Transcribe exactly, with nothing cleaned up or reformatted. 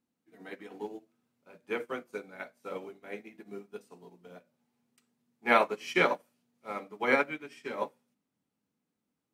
There may be a little uh, difference in that, so we may need to move this a little bit. Now the shelf, um, the way I do the shelf